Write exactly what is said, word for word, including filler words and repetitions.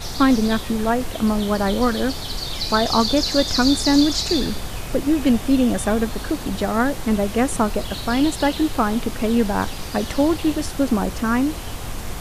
Find enough you like among what I order. Why, I'll get you a tongue sandwich too. But you've been feeding us out of the cookie jar, and I guess I'll get the finest I can find to pay you back. I told you this was my time.